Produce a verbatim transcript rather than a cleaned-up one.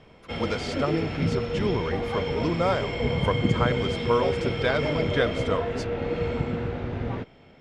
with a stunning piece of jewelry from Blue Nile, from timeless pearls to dazzling gemstones.